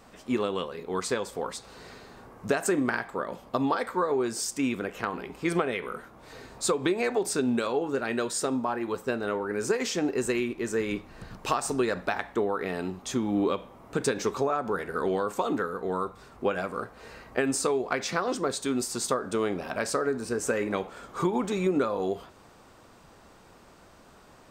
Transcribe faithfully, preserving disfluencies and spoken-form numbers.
Eli Lilly or Salesforce. That's a macro. A micro is Steve in accounting. He's my neighbor. So being able to know that I know somebody within an organization is a is a possibly a backdoor in to a potential collaborator or funder or whatever. And so I challenged my students to start doing that. I started to say, you know, who do you know